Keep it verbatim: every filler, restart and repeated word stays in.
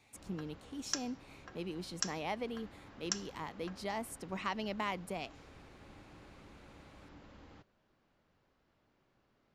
communication, maybe it was just naivety, maybe uh, they just were having a bad day.